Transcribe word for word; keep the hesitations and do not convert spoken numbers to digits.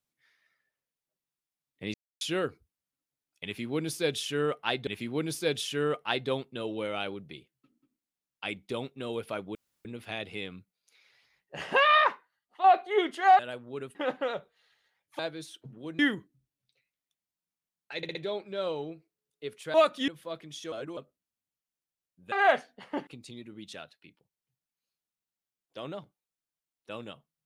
And he's sure. And if he wouldn't have said sure, I don't, if he wouldn't have said sure, I don't know where I would be. I don't know if I wouldn't have had him. Fuck you, Travis. That I would have. Travis wouldn't. You. I don't know if Travis Fuck you. fucking showed up. That continue to reach out to people. Don't know. Don't know.